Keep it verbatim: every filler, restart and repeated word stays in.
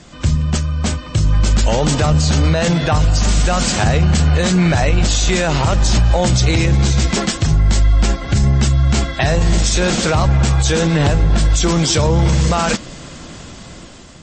Omdat men dacht dat hij een meisje had onteerd. En ze trapten hem toen zomaar